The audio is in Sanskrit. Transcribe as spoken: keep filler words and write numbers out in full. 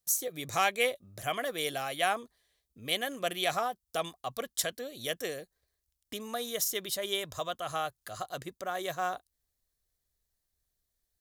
अस्य विभागे भ्रमणवेलायां मेनन्वर्यः तम् अपृच्छत् यत् तिम्मय्यस्य विषये भवतः कः अभिप्रायः?